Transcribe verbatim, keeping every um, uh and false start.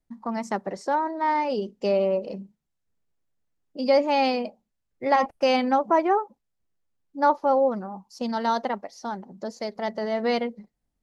con esa persona y que, y yo dije, la que no falló no fue uno, sino la otra persona. Entonces traté de ver